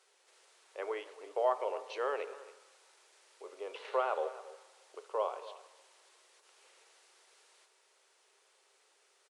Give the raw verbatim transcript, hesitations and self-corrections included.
and we embark on a journey. We begin to travel with Christ.